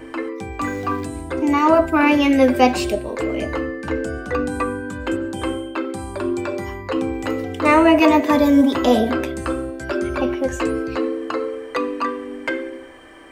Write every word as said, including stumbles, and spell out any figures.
Now we're pouring in the vegetable oil. Now we're gonna put in the egg.